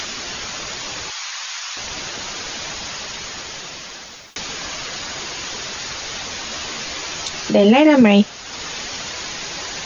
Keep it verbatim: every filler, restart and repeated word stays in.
Để lát hả mày?